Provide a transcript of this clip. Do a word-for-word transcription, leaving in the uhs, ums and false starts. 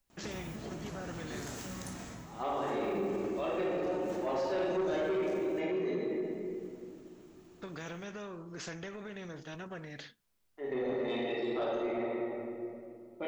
बार मिलेगा। हाँ भाई, और क्या हॉस्टल को जाके नहीं थे। तो घर में तो संडे को भी नहीं मिलता ना पनीर। ऐसी बात नहीं है।